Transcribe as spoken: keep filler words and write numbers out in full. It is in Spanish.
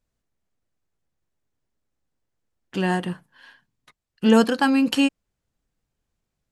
claro. Lo otro también